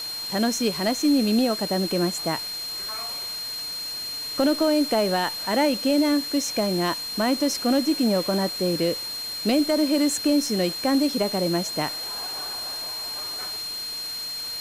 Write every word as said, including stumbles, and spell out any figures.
楽しい話に耳を傾けました。この講演会は新井京南福祉会が毎年この時期に行っているメンタルヘルス研修の一環で開かれました。